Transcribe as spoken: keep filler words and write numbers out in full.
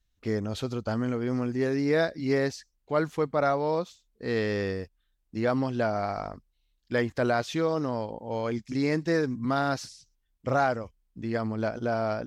que nosotros también lo vivimos el día a día, y es, ¿cuál fue para vos, eh, digamos, la, la instalación o, o el cliente más raro, digamos, la, la,